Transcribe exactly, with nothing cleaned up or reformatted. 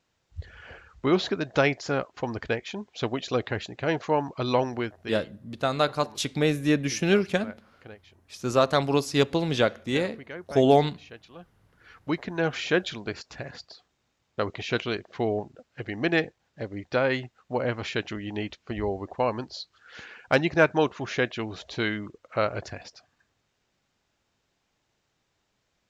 We also get the data from the connection, so which location it came from, along with the... Ya bir tane daha kat çıkmayız diye düşünürken, işte zaten burası yapılmayacak diye kolon... We can now schedule this test. Now we can schedule it for every minute, every day, whatever schedule you need for your requirements. And you can add multiple schedules to uh, a test.